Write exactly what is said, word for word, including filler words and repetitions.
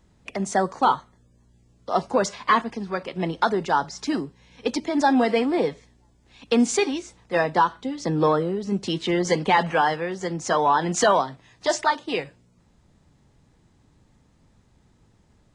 and sell cloth. Of course, Africans work at many other jobs, too. It depends on where they live. In cities, there are doctors and lawyers and teachers and cab drivers and so on and so on, just like here.